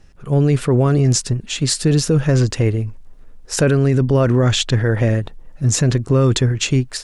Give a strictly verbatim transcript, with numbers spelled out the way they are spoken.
but only for one instant she stood as though hesitating. Suddenly the blood rushed to her head and sent a glow to her cheeks.